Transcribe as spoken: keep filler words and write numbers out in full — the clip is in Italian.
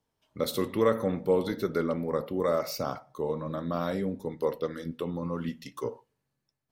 La struttura composite della muratura a sacco non ha mai un comportamento monolitico.